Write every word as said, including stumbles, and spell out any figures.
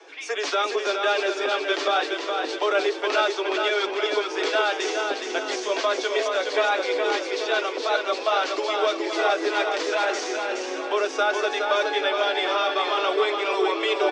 Siri zangu za ndani zina mbebaji, bora nipe nazo mwenyewe kuliko mzinadi. Na kitu ambacho mister Kagi kuhusishana mpaka maadui wa kizazi na kizazi. Bora sasa nibaki na imani haba, maana wengi na uamini